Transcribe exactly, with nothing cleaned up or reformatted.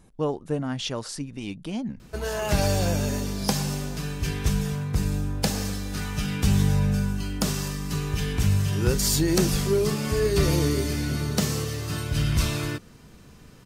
Well, then I shall see thee again. Let's see through me.